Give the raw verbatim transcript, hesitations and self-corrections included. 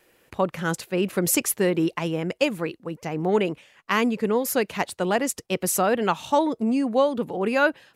podcast feed from six thirty a m every weekday morning. And you can also catch the latest episode and a whole new world of audio